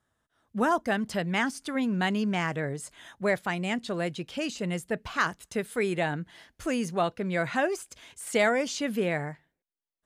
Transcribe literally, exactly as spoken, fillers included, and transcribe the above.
Welcome to Mastering Money Matters, where financial education is the path to freedom. Please welcome your host, Sara Shavir.